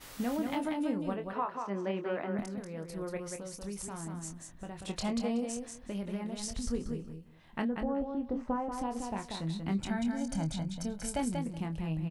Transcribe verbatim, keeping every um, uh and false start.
No one ever knew what it cost in labor and material to erase those three signs, but after ten days, they had vanished completely, and the boy heaved a sigh of satisfaction and turned his attention to extending the campaign.